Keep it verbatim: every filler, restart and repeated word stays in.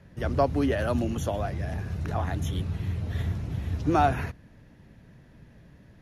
飲多杯嘢咯，冇乜所謂嘅，有閒錢咁啊。